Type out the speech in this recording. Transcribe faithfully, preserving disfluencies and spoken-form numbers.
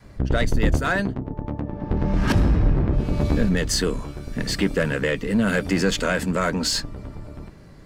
Steigst du jetzt ein? Hör mir zu. Es gibt eine Welt innerhalb dieses Streifenwagens